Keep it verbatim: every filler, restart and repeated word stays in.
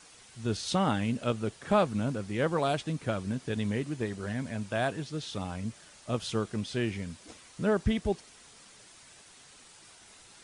the sign of the covenant, of the everlasting covenant that he made with Abraham, and that is the sign of circumcision. And there are people